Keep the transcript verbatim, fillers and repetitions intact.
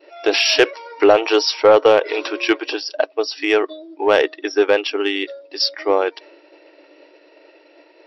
The ship plunges further into Jupiter's atmosphere, where it is eventually destroyed.